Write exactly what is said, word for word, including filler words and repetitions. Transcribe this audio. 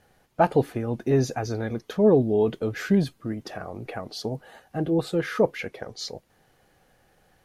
Battlefield is as an electoral ward of Shrewsbury Town Council and also Shropshire Council.